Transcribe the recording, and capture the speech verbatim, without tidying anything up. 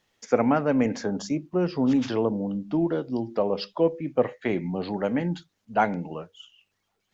Extremadament sensibles, units a la muntura del telescopi per fer mesuraments d'angles.